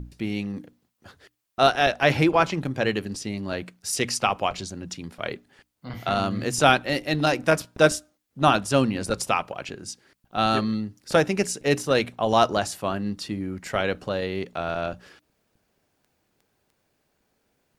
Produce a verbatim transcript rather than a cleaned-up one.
being. Uh, I, I hate watching competitive and seeing like six stopwatches in a team fight. Mm-hmm. Um, it's not, and, and like that's that's not Zhonya's. That's stopwatches. Um, yep. So I think it's it's like a lot less fun to try to play. Uh,